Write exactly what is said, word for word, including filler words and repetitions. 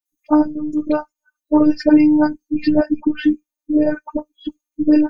Janduta, ordezkariengan isla ikusi beharko dela.